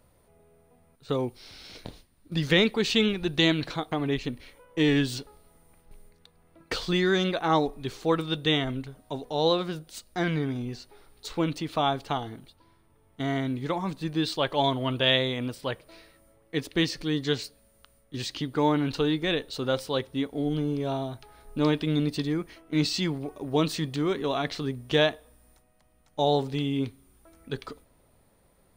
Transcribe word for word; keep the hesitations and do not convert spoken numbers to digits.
So, the vanquishing the damned combination is clearing out the Fort of the Damned of all of its enemies twenty-five times. And you don't have to do this like all in one day, and it's like, it's basically just, you just keep going until you get it. So that's like the only, uh, the only thing you need to do. And you see, w once you do it, you'll actually get all of the, the,